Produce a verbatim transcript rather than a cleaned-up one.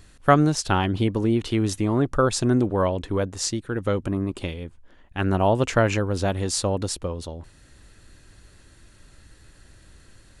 From this time, he believed he was the only person in the world who had the secret of opening the cave, and that all the treasure was at his sole disposal.